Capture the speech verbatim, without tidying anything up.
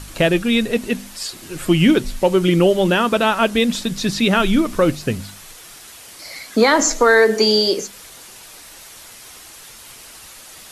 category. It, it, it's for you, it's probably normal now, but I, I'd be interested to see how you approach things. Yes, for the